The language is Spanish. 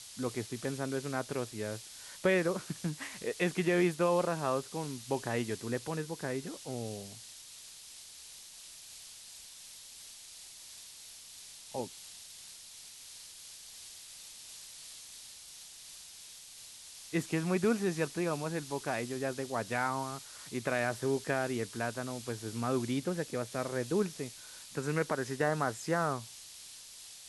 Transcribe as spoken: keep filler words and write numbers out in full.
lo que estoy pensando es una atrocidad. Pero es que yo he visto aborrajados con bocadillo. ¿Tú le pones bocadillo o...? o- Es que es muy dulce, ¿cierto? Digamos, el bocadillo ya es de guayaba y trae azúcar y el plátano pues es madurito, o sea que va a estar re dulce. Entonces me parece ya demasiado.